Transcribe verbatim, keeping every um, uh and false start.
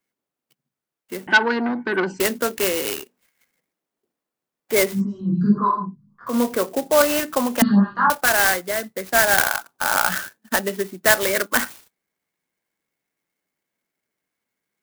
Sí está bueno, pero siento que, que sí, como, como que ocupo ir como que a la mitad para ya empezar a, a, a necesitar leer más.